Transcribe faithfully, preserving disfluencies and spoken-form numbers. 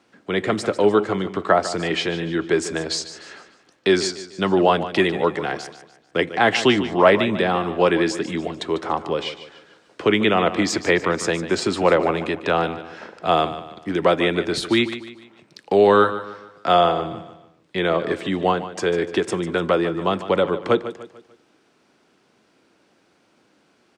when it comes to overcoming procrastination in your business is, number one, getting organized. Like actually writing down what it is that you want to accomplish, putting it on a piece of paper and saying, this is what I want to get done, um, either by the end of this week, or, um, you know, if you want to get something done by the end of the month, whatever, put